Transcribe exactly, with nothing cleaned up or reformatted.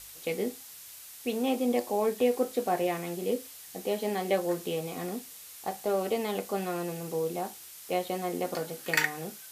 വെച്ചത്. പിന്നെ ഇതിൻ്റെ ക്വാളിറ്റിയെക്കുറിച്ച് പറയുകയാണെങ്കിൽ അത്യാവശ്യം നല്ല ക്വാളിറ്റി തന്നെയാണ്. അത്ര ഒരു നിലക്കൊന്നും അങ്ങനെയൊന്നും പോവില്ല. അത്യാവശ്യം നല്ല പ്രൊജക്റ്റ് തന്നെയാണ്.